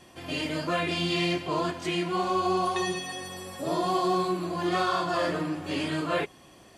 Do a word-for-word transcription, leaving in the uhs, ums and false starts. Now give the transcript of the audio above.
திருவடியே போற்றிவோம். ஓம் உலாவரும் திருவடி